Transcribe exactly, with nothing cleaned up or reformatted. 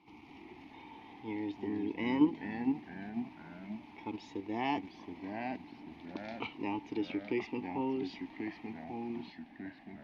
Here's the new end. end, end, end. Comes to that. Comes to that. that. Down to this that. replacement Down hose. To this replacement hose. Replacement